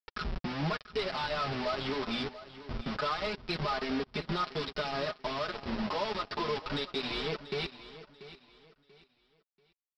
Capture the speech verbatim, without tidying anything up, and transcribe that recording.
मठ से आया हुआ योगी गाय के बारे में कितना सोचता है और गौवध को रोकने के लिए एक